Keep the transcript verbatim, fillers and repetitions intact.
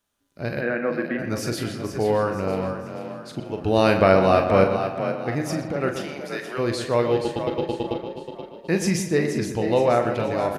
I, I know they beat the Sisters of the Poor and uh, School of the Blind by a lot, but against these better teams, they've really struggled. N C State is below average on the offense.